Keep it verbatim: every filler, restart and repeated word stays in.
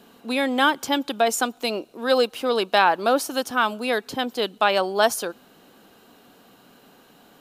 we are not tempted by something really purely bad. Most of the time, we are tempted by a lesser.